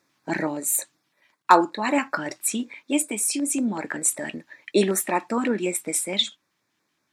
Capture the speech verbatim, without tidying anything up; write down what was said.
Roz. Autoarea cărții este Susie Morgenstern, ilustratorul este Serge